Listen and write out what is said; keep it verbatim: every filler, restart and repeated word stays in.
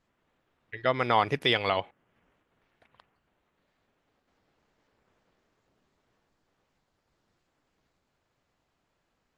มันก็มานอนที่เตียงเรา